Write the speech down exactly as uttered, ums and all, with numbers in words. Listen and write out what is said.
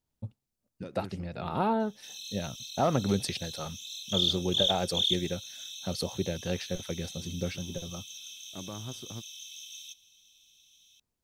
Ja, dachte ich mir, ah, ja. Aber man gewöhnt sich schnell dran. Also sowohl da als auch hier wieder. Hab's auch wieder direkt schnell vergessen, dass ich in Deutschland wieder war. Aber hast du... Hast